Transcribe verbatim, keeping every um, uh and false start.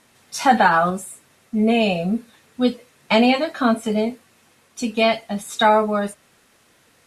Tebow's name with any other consonant to get a Star Wars